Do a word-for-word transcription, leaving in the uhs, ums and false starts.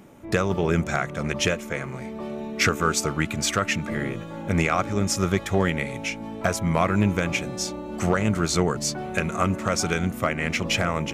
Indelible impact on the Jett family, traverse the Reconstruction period and the opulence of the Victorian age, as modern inventions, grand resorts, and unprecedented financial challenges